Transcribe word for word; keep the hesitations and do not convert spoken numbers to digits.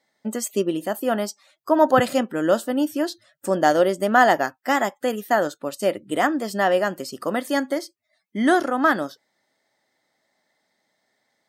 civilizaciones, como por ejemplo los fenicios, fundadores de Málaga caracterizados por ser grandes navegantes y comerciantes, los romanos,